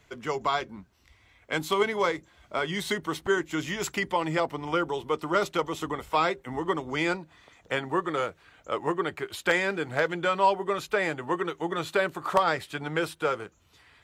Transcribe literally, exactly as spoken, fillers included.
of Joe Biden. And so anyway, uh, you super spirituals, you just keep on helping the liberals, but the rest of us are going to fight, and we're going to win, and we're going to uh, we're going to stand, and having done all, we're going to stand, and we're going to we're going to stand for Christ in the midst of it.